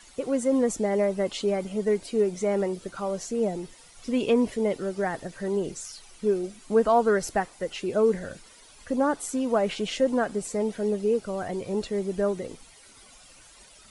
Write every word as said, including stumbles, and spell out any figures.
It was in this manner that she had hitherto examined the Colosseum, to the infinite regret of her niece, who, with all the respect that she owed her, could not see why she should not descend from the vehicle and enter the building.